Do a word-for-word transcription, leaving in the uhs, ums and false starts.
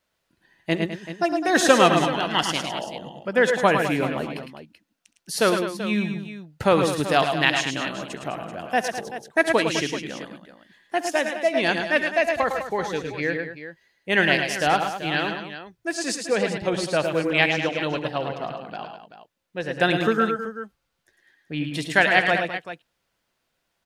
And, and, and like, like there's some of them, I'm not saying all, but there's quite a few I'm like, so, so you, you post without actually knowing what you're talking about. That's cool. That's what you should be doing. That's, that, that, you know, that, that's part of the course over here. Internet stuff, you know. Let's just go ahead and post stuff when we actually don't know what the hell we're talking about. What is that, Dunning-Kruger? Where you just try to act like